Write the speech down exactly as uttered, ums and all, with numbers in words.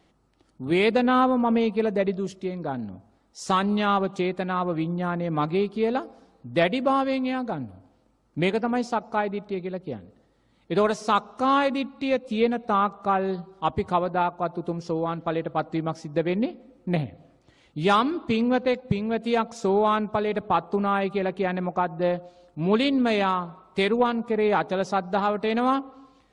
වේදනාව මමයි කියලා දැඩි දෘෂ්ටියෙන් ගන්නවා. සංඥාව චේතනාව විඤ්ඤාණය මගේ කියලා දැඩි භාවයෙන් එයා ගන්නවා. මේක තමයි සක්කාය දිට්ඨිය කියලා කියන්නේ. එතකොට සක්කාය දිට්ඨිය තියෙන තාක්කල් අපි කවදාකවත් උතුම් සෝවාන් ඵලයට පත්වීමක් සිද්ධ වෙන්නේ නැහැ. යම් පින්වතෙක් පින්වතියක් සෝවාන් ඵලයට පත් වුණායි කියලා කියන්නේ මොකද්ද? මුලින්ම යා තෙරුවන් කෙරේ අචල සද්ධාවට එනවා.